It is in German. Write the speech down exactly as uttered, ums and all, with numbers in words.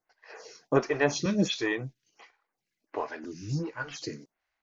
Und in der Schlange stehen, boah, wenn du nie anstehen